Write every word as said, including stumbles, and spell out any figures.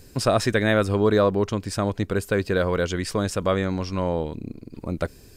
sa asi tak najviac hovorí, alebo o čom tí samotní predstavitelia hovoria, že vyslovene sa bavíme možno len tak